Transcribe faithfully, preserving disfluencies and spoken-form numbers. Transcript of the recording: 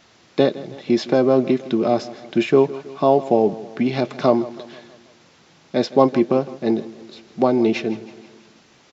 That's his farewell gift to us, to show how far we have come as one people and one nation.